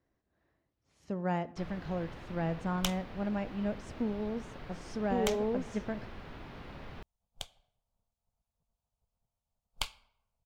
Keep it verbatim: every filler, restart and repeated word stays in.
thread, different colored threads on it. What am I, you know, spools, a thread spools. of different